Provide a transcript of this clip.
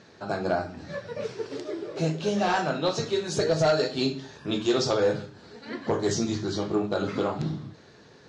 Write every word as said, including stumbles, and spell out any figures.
tan grande. ¿Qué, qué ganan? No sé quién esté casada de aquí, ni quiero saber, porque es indiscreción preguntarles, pero